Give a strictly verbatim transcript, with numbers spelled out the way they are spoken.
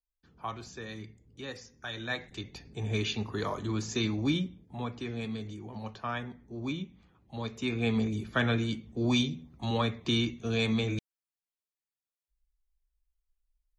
how to say yes, I liked it in Haitian Creole. You will say oui, moi te remeli. One more time, oui, moi te remeli. Finally, oui, moi te remeli.